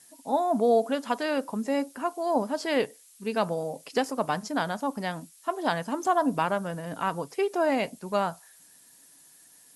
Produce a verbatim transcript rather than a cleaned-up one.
어 뭐 그래도 다들 검색하고 사실 우리가 뭐 기자 수가 많지는 않아서 그냥 사무실 안에서 한 사람이 말하면은 아 뭐 트위터에 누가